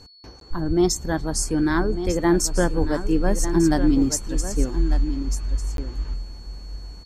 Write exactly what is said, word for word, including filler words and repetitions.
El mestre racional té grans prerrogatives en l'administració.